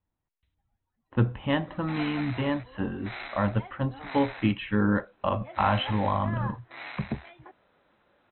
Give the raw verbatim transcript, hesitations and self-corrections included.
The pantomime dances are the principal feature of Ajilamu.